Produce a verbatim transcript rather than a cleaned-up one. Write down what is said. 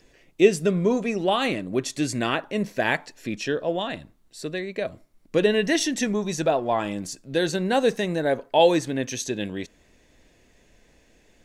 is the movie Lion, which does not, in fact, feature a lion. So there you go. But in addition to movies about lions, there's another thing that I've always been interested in researching.